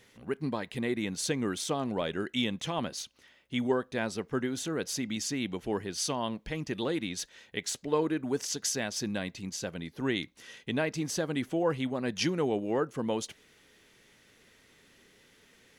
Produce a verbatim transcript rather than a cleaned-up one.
written by Canadian singer-songwriter Ian Thomas. He worked as a producer at C B C before his song Painted Ladies exploded with success in nineteen seventy-three. In nineteen seventy-four, he won a Juno Award for Most